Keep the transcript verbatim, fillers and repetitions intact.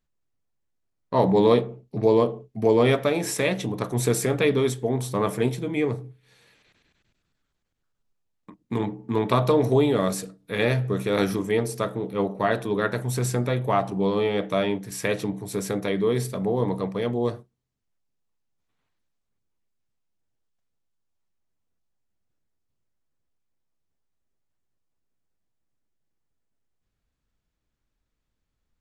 Ó, o Bolonha, o Bolonha, o Bolonha tá em sétimo, tá com sessenta e dois pontos, tá na frente do Milan. Não, não tá tão ruim, ó. É, porque a Juventus tá com, é o quarto lugar, tá com sessenta e quatro. O Bolonha tá entre sétimo com sessenta e dois, tá boa, é uma campanha boa.